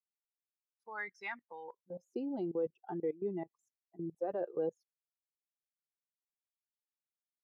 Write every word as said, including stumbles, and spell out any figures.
For example, the C language under Unix and Z at Lisp